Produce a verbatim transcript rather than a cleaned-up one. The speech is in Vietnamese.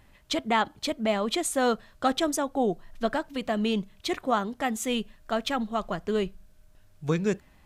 Chất đạm, chất béo, chất xơ có trong rau củ và các vitamin, chất khoáng, canxi có trong hoa quả tươi. Với người